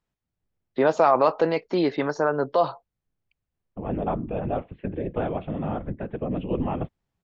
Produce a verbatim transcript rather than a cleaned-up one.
في مثلا عضلات تانية كتير، في مثلا الظهر. طبعا نلعب نلعب في الصدر ايه طيب، عشان انا عارف انت هتبقى مشغول مع نفسك.